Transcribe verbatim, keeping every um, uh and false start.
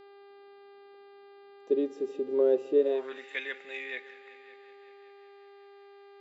тридцать седьмая серия великолепный век.